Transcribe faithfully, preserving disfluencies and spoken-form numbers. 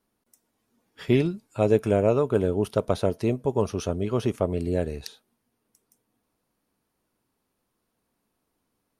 Hill ha declarado que le gusta pasar tiempo con sus amigos y familiares.